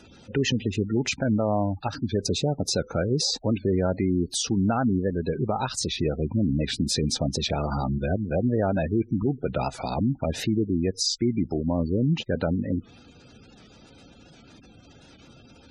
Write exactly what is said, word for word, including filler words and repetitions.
durchschnittliche Blutspender achtundvierzig Jahre circa ist und wir ja die Tsunami-Welle der über achtzig-Jährigen in den nächsten zehn, zwanzig Jahren haben werden, werden wir ja einen erhöhten Blutbedarf haben, weil viele, die jetzt Babyboomer sind, ja dann in